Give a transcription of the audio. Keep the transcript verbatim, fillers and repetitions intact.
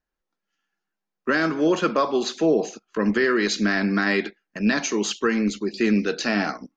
Groundwater bubbles forth from various man-made and natural springs within the town.